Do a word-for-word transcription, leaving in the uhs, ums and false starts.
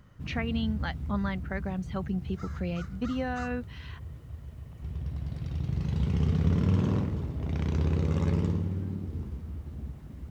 training, like online programs helping people create video.